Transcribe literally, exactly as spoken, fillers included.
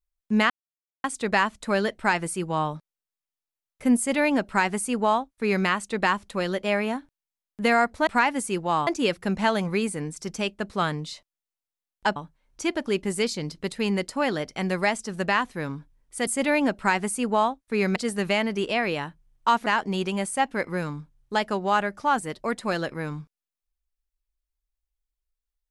Master bath toilet privacy wall. Considering a privacy wall for your master bath toilet area? There are pl- privacy wall plenty of compelling reasons to take the plunge. A wall, typically positioned between the toilet and the rest of the bathroom, so considering a privacy wall for your matches the vanity area, offer without needing a separate room, like a water closet or toilet room.